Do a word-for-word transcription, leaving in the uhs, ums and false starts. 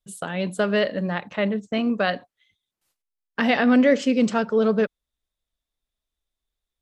the science of it and that kind of thing. But I, I wonder if you can talk a little bit